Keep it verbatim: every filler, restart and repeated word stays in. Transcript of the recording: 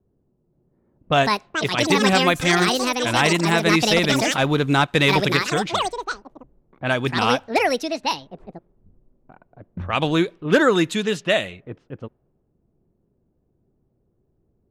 But but if I didn't have my parents and I didn't have any savings, I would have not been able to get surgery. And I would not. Literally to this day. It's, it's a, I probably, literally to this day, it's, it's a